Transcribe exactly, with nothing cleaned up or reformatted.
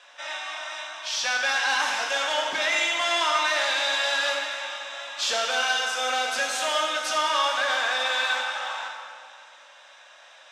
شب عهد و پیمانه، شب حضرت سلطانه.